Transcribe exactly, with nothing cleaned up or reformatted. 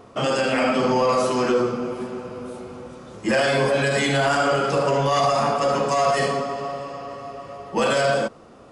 محمدا عبده ورسوله يا أيها الذين آمنوا اتقوا الله حق تقاته ولا